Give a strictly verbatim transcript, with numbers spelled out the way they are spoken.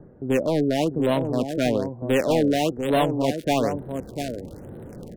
They all like long hot showers. They all like long hot showers.